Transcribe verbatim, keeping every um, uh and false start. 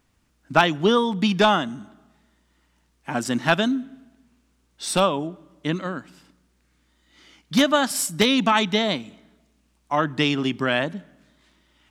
Thy will be done, as in heaven, so in earth. Give us day by day our daily bread,